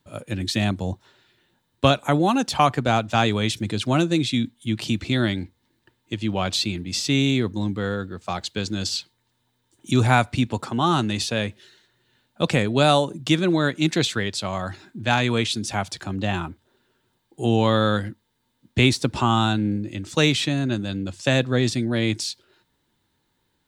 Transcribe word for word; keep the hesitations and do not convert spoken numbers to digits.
uh, an example. But I want to talk about valuation because one of the things you you keep hearing if you watch C N B C or Bloomberg or Fox Business, you have people come on, they say, okay, well, given where interest rates are, valuations have to come down. Or based upon inflation and then the Fed raising rates,